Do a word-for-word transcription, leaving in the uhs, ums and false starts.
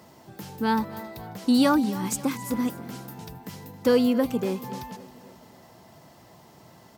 はいよいよ明日発売というわけで